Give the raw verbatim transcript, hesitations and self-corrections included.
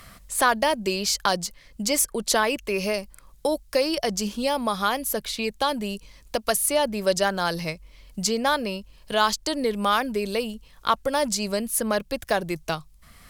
ਸਾਡਾ ਦੇਸ਼ ਅੱਜ ਜਿਸ ਉਚਾਈ ਤੇ ਹੈ, ਉਹ ਕਈ ਅਜਿਹੀਆਂ ਮਹਾਨ ਸ਼ਖਸੀਅਤਾਂ ਦੀ ਤਪੱਸਿਆ ਦੀ ਵਜ੍ਹਾ ਨਾਲ ਹੈ, ਜਿਨ੍ਹਾਂ ਨੇ ਰਾਸ਼ਟਰ ਨਿਰਮਾਣ ਦੇ ਲਈ ਆਪਣਾ ਜੀਵਨ ਸਮਰਪਿਤ ਕਰ ਦਿੱਤਾ।